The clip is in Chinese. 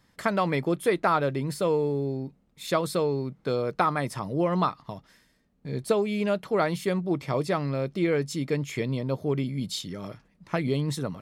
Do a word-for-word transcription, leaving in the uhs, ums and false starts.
看到美国最大的零售销售的大卖场沃尔玛、哦呃、周一呢突然宣布调降了第二季跟全年的获利预期、哦、它原因是什么？